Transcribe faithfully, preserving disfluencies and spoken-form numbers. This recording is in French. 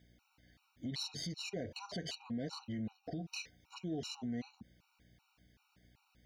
Il est situé à quatre kilomètres du Mont Cook, plus haut sommet